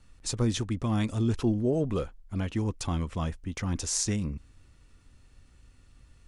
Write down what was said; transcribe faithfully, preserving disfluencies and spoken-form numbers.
Suppose you'll be buying a little warbler and at your time of life be trying to sing.